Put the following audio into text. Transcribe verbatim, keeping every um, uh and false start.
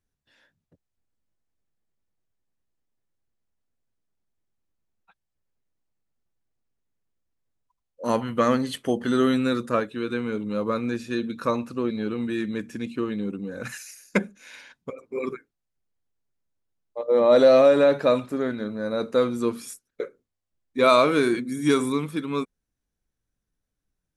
Abi ben hiç popüler oyunları takip edemiyorum ya. Ben de şey bir Counter oynuyorum, bir Metin iki oynuyorum yani. Ben de orada hala hala Counter oynuyorum yani. Hatta biz ofis ya abi biz yazılım firması